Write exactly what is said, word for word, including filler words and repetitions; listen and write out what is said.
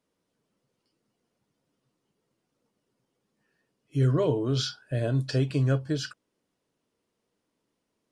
He arose, and taking up his